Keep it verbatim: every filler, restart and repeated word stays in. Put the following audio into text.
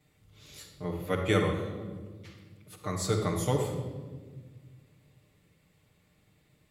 Во-первых, в конце концов,